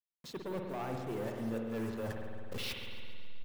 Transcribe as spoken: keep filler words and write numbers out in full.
Principle applies here in that there is a, a sh